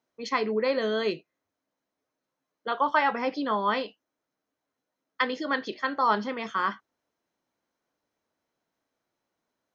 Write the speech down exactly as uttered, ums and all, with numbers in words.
วิชัยดูได้เลยแล้วก็ค่อยเอาไปให้พี่น้อยอันนี้คือมันผิดขั้นตอนใช่ไหมคะ